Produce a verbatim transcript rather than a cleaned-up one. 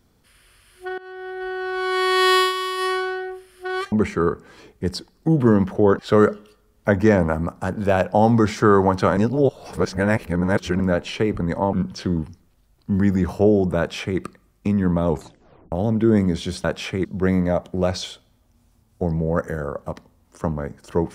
Embouchure, it's uber important. So again, I'm at that embouchure once I need and that's in that shape and the um to really hold that shape in your mouth. All I'm doing is just that shape, bringing up less or more air up from my throat